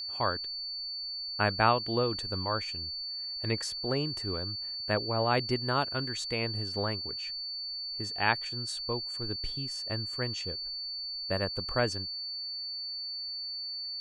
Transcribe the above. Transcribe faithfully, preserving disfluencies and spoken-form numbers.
heart. I bowed low to the Martian and explained to him that while I did not understand his language, his actions spoke for the peace and friendship that at the present